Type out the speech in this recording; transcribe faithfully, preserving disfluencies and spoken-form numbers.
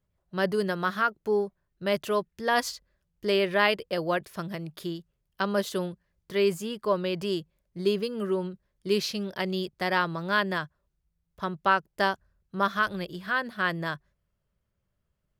ꯃꯗꯨꯅ ꯃꯍꯥꯛꯄꯨ MetroPlus playwright award ꯐꯪꯍꯟꯈꯤ ꯑꯃꯁꯨꯡ ꯇ꯭ꯔꯦꯖꯤꯀꯣꯃꯦꯗꯤ ꯂꯤꯚꯤꯡ ꯔꯨꯝ ꯂꯤꯁꯤꯡ ꯑꯅꯤ ꯇꯔꯥꯃꯉꯥꯅ ꯐꯝꯄꯥꯛꯇ ꯃꯍꯥꯛꯅ ꯏꯍꯥꯟ ꯍꯥꯟꯅ